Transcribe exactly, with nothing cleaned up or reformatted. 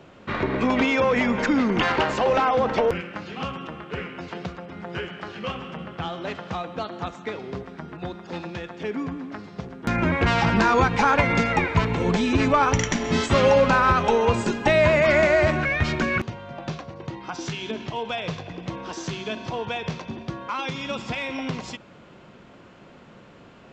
海を行く空を飛ぶ誰かが助けを求めてる花は枯れ鳥は空を捨て走れ飛べ走れ飛べ愛の戦士